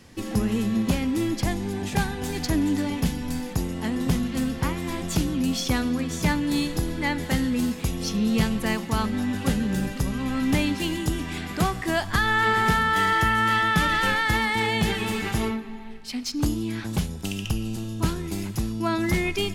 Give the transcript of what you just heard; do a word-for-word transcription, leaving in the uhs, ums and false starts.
慧眼成双成对，恩恩爱爱情侣相偎相依难分离。夕阳在黄昏里多美丽多可爱，想起你呀，往日往日的